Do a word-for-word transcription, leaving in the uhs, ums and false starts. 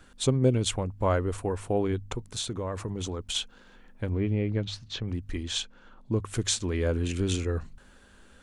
Some minutes went by before Folliot took the cigar from his lips and, leaning against the chimney-piece, looked fixedly at his visitor.